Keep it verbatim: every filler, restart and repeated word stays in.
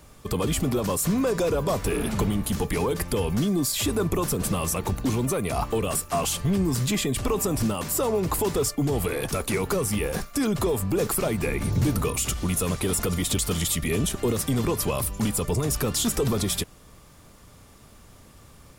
Gotowaliśmy dla Was mega rabaty. Kominki Popiołek to minus siedem procent na zakup urządzenia oraz aż minus dziesięć procent na całą kwotę z umowy. Takie okazje tylko w Black Friday. Bydgoszcz, ulica Nakielska dwieście czterdzieści pięć oraz Inowrocław, ulica Poznańska trzysta dwadzieścia.